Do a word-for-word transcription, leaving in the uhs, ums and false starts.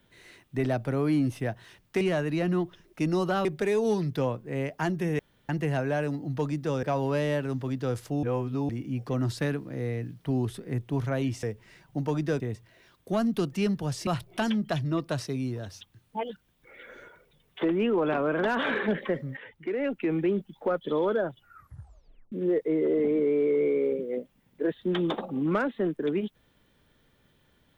de la provincia. Te, Adriano, que no da... Te pregunto, eh, antes de antes de hablar un, un poquito de Cabo Verde, un poquito de fútbol y, y conocer eh, tus, eh, tus raíces, un poquito de... ¿Cuánto tiempo hacías tantas notas seguidas? Te digo la verdad, creo que en veinticuatro horas eh, recibí más entrevistas